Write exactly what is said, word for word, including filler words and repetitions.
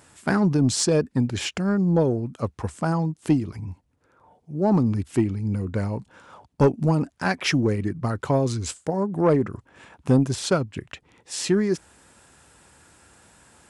found them set in the stern mold of profound feeling, womanly feeling, no doubt, but one actuated by causes far greater than the subject, serious